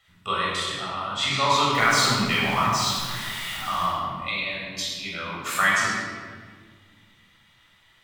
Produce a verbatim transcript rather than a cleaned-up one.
but uh, she's also got some nuance. Um, and, you know, Francis